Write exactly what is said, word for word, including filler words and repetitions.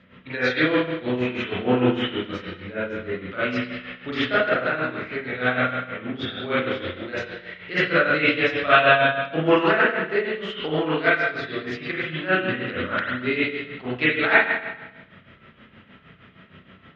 Migración, con sus homólogos de otras entidades de mi país, pues está tratando de generar algunos acuerdos, algunas estrategias para homologar criterios, homologar sanciones y que finalmente, de con qué plan